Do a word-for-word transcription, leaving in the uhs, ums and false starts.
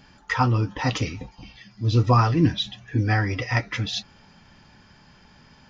Carlo Patti was a violinist who married actress